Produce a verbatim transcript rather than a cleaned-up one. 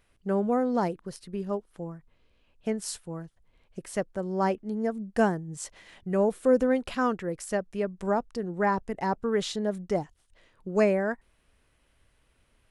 No more light was to be hoped for, henceforth, except the lightning of guns, no further encounter except the abrupt and rapid apparition of death, where,